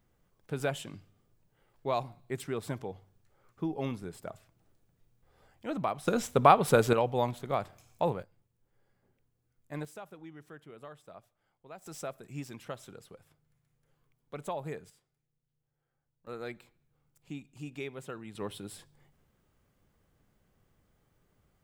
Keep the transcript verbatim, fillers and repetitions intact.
Possession. Well, it's real simple. Who owns this stuff? You know what the Bible says? The Bible says it all belongs to God. All of it. And the stuff that we refer to as our stuff, well, that's the stuff that he's entrusted us with. But it's all his. Like, he he gave us our resources.